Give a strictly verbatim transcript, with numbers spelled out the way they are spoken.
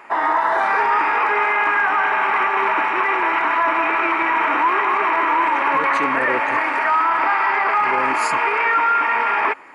Очень Марокко.